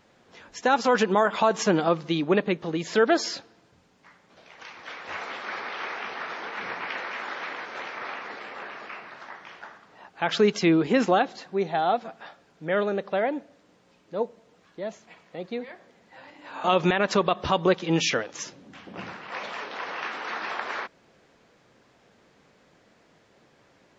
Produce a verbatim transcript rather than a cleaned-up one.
Staff Sergeant Mark Hudson of the Winnipeg Police Service. Actually, to his left, we have Marilyn McLaren. Nope. Yes. Thank you. Of Manitoba Public Insurance.